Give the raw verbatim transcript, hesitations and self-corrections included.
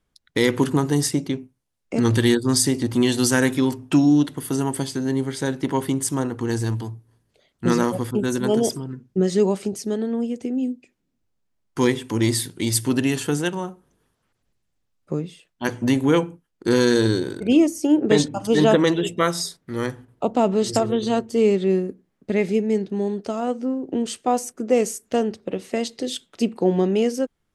É porque não tem sítio. Não Epá, terias um sítio. Tinhas de usar aquilo tudo para fazer uma festa de aniversário, tipo ao fim de semana, por exemplo. Não mas eu dava ao para fim fazer de durante a semana, semana. mas eu ao fim de semana não ia ter miúdos. Pois, por isso, isso poderias fazer lá. Pois. Ah, digo eu. Eh, Seria sim, depende, bastava depende já também do ter, espaço, não é? opa, bastava já ter eh, previamente montado um espaço que desse tanto para festas, tipo com uma mesa.